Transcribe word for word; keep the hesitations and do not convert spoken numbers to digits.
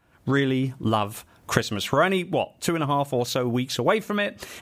Really love Christmas. We're only, what, two and a half or so weeks away from it.